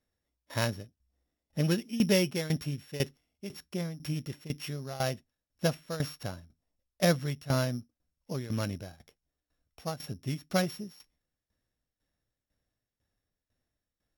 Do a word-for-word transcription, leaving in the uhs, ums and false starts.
has it. And with eBay Guaranteed Fit, it's guaranteed to fit your ride the first time, every time, or your money back. Plus, at these prices,